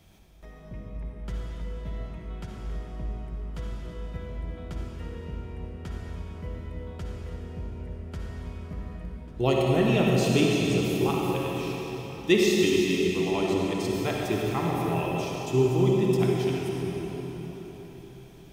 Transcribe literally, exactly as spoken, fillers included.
Like many other species of flatfish, this species relies on its effective camouflage to avoid detection.